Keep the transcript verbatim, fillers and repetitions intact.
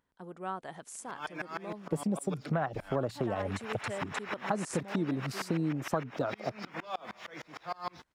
I would rather have sat a little longer. بس أنا صدق ما أعرف ولا شيء عن التفاصيل. هذا الترتيب اللي في الصين صدق.